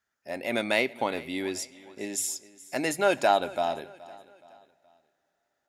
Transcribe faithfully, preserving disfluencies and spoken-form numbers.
an M M A point of view is, is, and there's no doubt about it,